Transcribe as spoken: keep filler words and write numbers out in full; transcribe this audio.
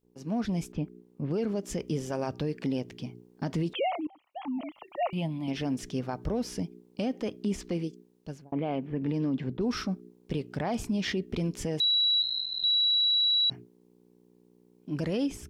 возможности вырваться из золотой клетки. Отвечать на военные женские вопросы – эта исповедь позволяет заглянуть в душу прекраснейшей принцессы. Грейс